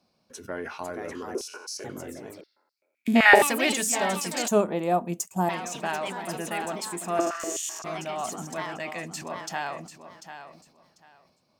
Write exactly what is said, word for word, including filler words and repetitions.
It's a very high very level. High yeah, so we're just starting to talk really, aren't we, to clients about whether they want to be part or not and whether they're going to opt out.